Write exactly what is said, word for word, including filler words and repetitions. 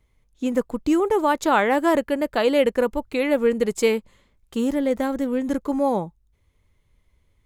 இந்த குட்டியூண்டு வாட்ச் அழகா இருக்குன்னு கைல எடுக்கறப்போ கீழ விழுந்துடுச்சே, கீறல் ஏதாவது விழுந்திருக்குமோ?